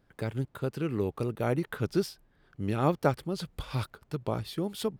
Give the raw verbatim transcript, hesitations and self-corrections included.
کرنہٕ خٲطرٕ لوکل گاڑِ کھٔژٕس ، مےٚ آو تتھ منز پھکھ تہٕ باسیوم سۄ